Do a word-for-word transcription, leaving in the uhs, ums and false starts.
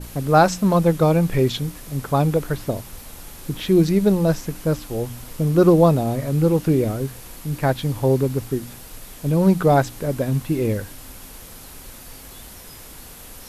At last the mother got impatient and climbed up herself, but she was even less successful than Little One-Eye and Little Three-Eyes in catching hold of the fruit, and only grasped at the empty air.